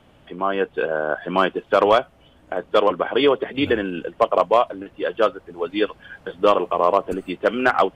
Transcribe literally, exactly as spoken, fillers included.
حمايه حمايه الثروه الثروه البحريه، وتحديدا الفقره باء التي اجازت الوزير اصدار القرارات التي تمنع او